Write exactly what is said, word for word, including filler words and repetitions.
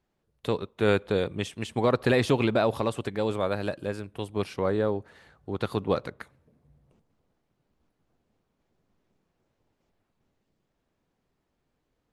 ت... ت... ت... مش مش مجرد تلاقي شغل بقى وخلاص وتتجوز بعدها، لا لازم تصبر شوية و... وتاخد وقتك.